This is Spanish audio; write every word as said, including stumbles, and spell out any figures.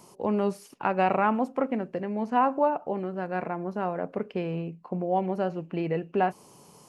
o nos agarramos porque no tenemos agua o nos agarramos ahora porque cómo vamos a suplir el plástico.